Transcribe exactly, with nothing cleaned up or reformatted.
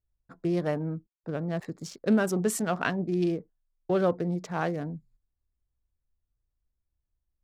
Beeren. Bologna fühlt sich immer so 'n bisschen auch an wie Urlaub in Italien.